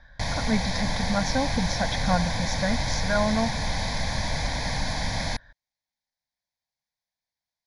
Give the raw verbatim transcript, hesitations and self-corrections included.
Got me detected myself in such kind of mistakes, said Eleanor.